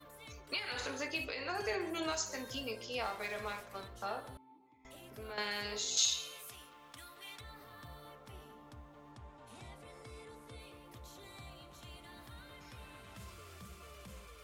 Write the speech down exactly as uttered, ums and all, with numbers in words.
Nie, nós estamos aqui, nós temos no nosso cantinho aqui à beira-mar plantado, mas...